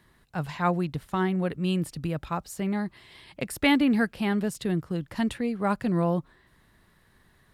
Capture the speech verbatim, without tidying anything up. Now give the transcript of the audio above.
of how we define what it means to be a pop singer, expanding her canvas to include country, rock and roll,